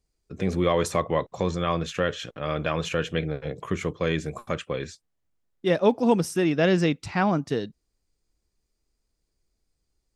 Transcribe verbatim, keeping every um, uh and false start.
the things we always talk about, closing out in the stretch, uh, down the stretch, making the crucial plays and clutch plays. Yeah, Oklahoma City, that is a talented